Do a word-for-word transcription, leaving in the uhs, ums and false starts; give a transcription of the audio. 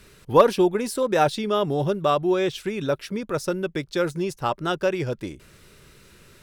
વર્ષ ઓગણીસસો બ્યાશીમાં મોહન બાબુએ શ્રી લક્ષ્મી પ્રસન્ન પિક્ચર્સની સ્થાપના કરી હતી.